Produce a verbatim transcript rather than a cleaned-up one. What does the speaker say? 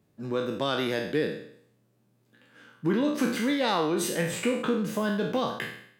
and where the body had been. We looked for three hours and still couldn't find the buck.